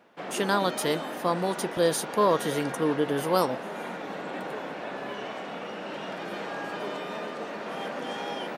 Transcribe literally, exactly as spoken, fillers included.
Functionality for multiplayer support is included as well.